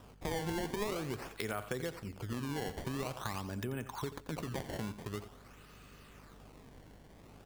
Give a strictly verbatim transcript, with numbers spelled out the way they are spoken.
Adolf Vegas and Community Roll dot com, and doing a quick introduction to this